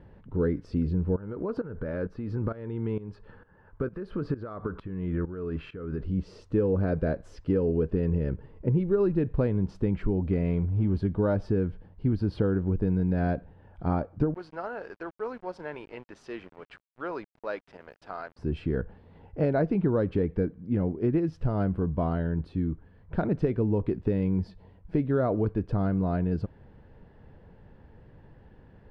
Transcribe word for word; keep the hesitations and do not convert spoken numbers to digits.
great season for him. It wasn't a bad season by any means, but this was his opportunity to really show that he still had that skill within him. And he really did play an instinctual game. He was aggressive. He was assertive within the net. Uh, there was none. There really wasn't any indecision, which really plagued him at times this year. And I think you're right, Jake, that, you know, it is time for Bayern to kind of take a look at things, figure out what the timeline is.